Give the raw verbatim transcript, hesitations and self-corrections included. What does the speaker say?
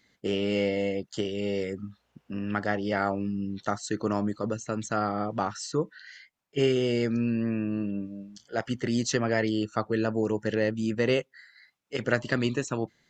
e che mm, magari ha un tasso economico abbastanza basso e mm, la pittrice magari fa quel lavoro per vivere e praticamente stavo